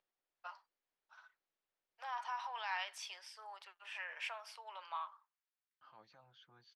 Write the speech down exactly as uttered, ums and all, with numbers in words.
那他后来起诉就是胜诉了吗？好像说是